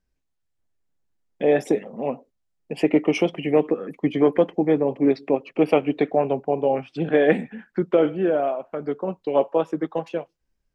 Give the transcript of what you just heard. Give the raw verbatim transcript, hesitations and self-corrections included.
Et c'est ouais. Et c'est quelque chose que tu vas pas, que tu vas pas trouver dans tous les sports. Tu peux faire du taekwondo pendant, je dirais, toute ta vie. À fin de compte, tu n'auras pas assez de confiance.